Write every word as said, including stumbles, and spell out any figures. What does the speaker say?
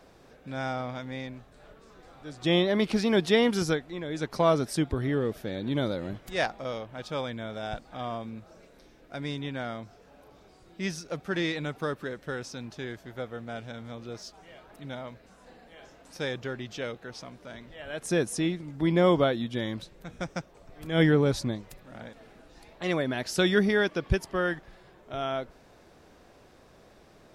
No, I mean... Does James, I mean, because, you know, James is a, you know, he's a closet superhero fan. You know that, right? Yeah, oh, I totally know that. Um, I mean, you know, he's a pretty inappropriate person, too, if you've ever met him. He'll just, you know, say a dirty joke or something. Yeah, that's it. See, we know about you, James. We know you're listening. Right. Anyway, Max, so you're here at the Pittsburgh uh,